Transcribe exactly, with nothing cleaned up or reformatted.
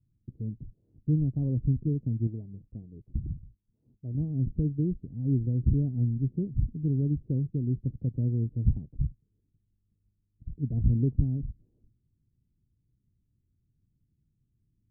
Okay? During that, I will include and you will understand it. By now, I'll save this, I is right here, and you see, it already shows the list of categories I had. It doesn't look nice,